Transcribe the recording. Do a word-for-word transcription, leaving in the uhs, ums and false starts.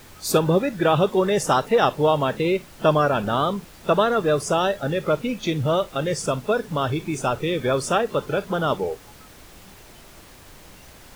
સંભવિત ગ્રાહકોને સાથે આપવા માટે તમારા નામ, તમારા વ્યવસાય અને પ્રતીક ચિહ્ન અને સંપર્ક માહિતી સાથે વ્યવસાય પત્રક બનાવો.